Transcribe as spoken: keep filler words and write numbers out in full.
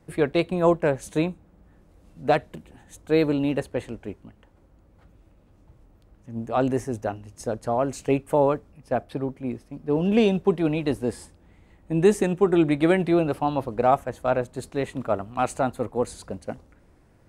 if you are taking out a stream, that stray will need a special treatment. And all this is done, it is all straightforward, it is absolutely this thing. The only input you need is this, and this input will be given to you in the form of a graph as far as distillation column mass transfer course is concerned.